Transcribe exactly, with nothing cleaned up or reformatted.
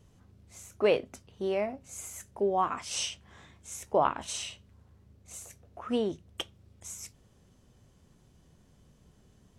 Squid here, squash, squash, squeak,